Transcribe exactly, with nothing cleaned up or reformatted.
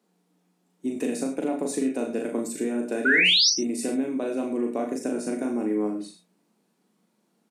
Interessat per la possibilitat de reconstruir artèries, inicialment va desenvolupar aquesta recerca amb animals.